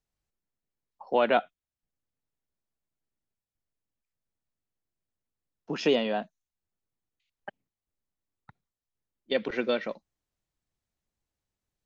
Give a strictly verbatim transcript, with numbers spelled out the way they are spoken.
活着。不是演员，也不是歌手。